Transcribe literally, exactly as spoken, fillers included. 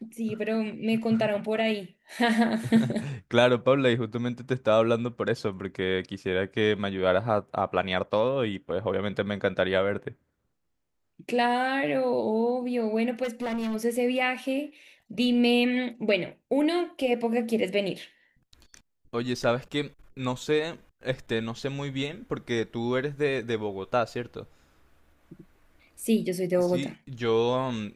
Sí, pero me contaron por ahí. Claro, Paula, y justamente te estaba hablando por eso, porque quisiera que me ayudaras a, a planear todo y pues obviamente me encantaría verte. Claro, obvio. Bueno, pues planeamos ese viaje. Dime, mm, bueno, uno, ¿qué época quieres venir? Oye, ¿sabes qué? No sé, este, no sé muy bien, porque tú eres de, de Bogotá, ¿cierto? Sí, yo soy de Sí, Bogotá. yo mm,